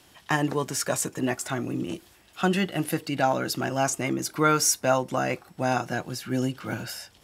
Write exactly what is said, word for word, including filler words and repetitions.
and we'll discuss it the next time we meet. one hundred fifty dollars. My last name is Gross, spelled like, wow, that was really gross.